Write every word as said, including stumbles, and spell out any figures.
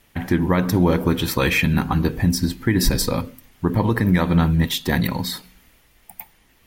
enacted right-to-work legislation under Pence's predecessor, Republican Governor Mitch Daniels.